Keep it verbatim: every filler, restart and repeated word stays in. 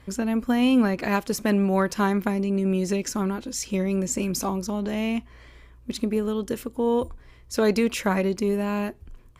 that I'm playing. Like I have to spend more time finding new music so I'm not just hearing the same songs all day, which can be a little difficult. So I do try to do that.